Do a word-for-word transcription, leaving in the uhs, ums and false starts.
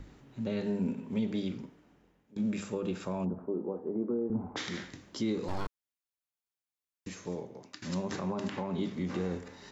and then maybe before they found the food was edible, they kill all before, you know, someone found it with the